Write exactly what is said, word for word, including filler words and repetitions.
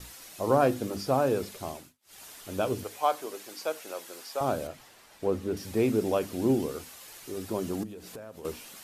All right, the Messiah has come. And that was the popular conception of the Messiah, was this David-like ruler who was going to reestablish